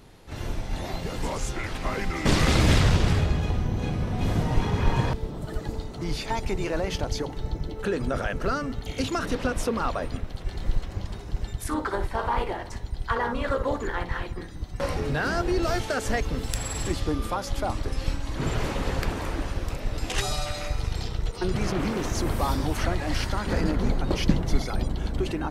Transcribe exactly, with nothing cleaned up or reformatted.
Was will keine Lösung? Ich hacke die Relaisstation. Klingt nach einem Plan. Ich mach dir Platz zum Arbeiten. Zugriff verweigert. Alarmiere Bodeneinheiten. Na, wie läuft das Hacken? Ich bin fast fertig. An diesem Liebeszugbahnhof scheint ein starker Energieanstieg zu sein. Durch den